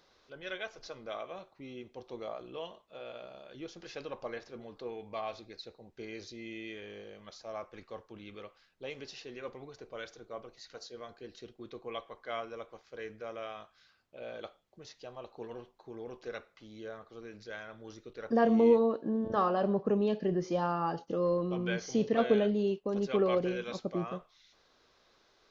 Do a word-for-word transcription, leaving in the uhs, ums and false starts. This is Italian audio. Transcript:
La mia ragazza ci andava qui in Portogallo, eh, io ho sempre scelto da palestre molto basiche, cioè con pesi e una sala per il corpo libero. Lei invece sceglieva proprio queste palestre qua perché si faceva anche il circuito con l'acqua calda, l'acqua fredda, la, eh, la- come si chiama? La color- coloroterapia, una cosa del genere, musicoterapie. L'armo... no, l'armocromia credo sia altro. Mm, Vabbè, sì, però quella comunque lì con i faceva parte colori, della ho capito. spa.